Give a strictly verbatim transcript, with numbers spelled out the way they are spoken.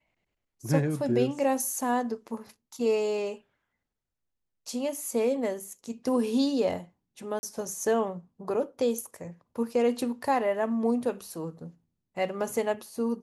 Só que Meu foi bem Deus. engraçado porque tinha cenas que tu ria de uma situação grotesca. Porque era tipo, cara, era muito absurdo. Era uma cena absurda.